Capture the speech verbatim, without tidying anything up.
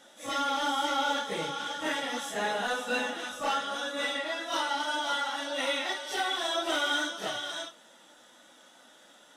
फाते हैं सब पाने वाले चमक